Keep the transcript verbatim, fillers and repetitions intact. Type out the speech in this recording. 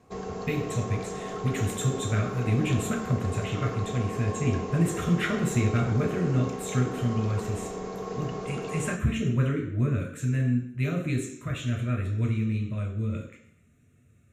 Big topic, which was talked about at the original SMAC conference actually back in twenty thirteen, and this controversy about whether or not stroke thrombolysis, well, it, it's that question of whether it works, and then the obvious question after that is, what do you mean by work?